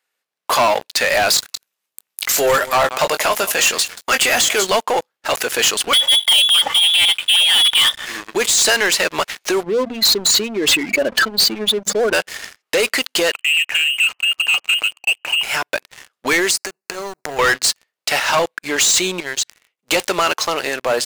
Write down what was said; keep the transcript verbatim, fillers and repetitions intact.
call to ask for our public health officials. Why don't you ask your local health officials? Which, which centers have money? There will be some seniors here. You got a ton of seniors in Florida. They could get happen. Where's the billboards to help your seniors get the monoclonal antibodies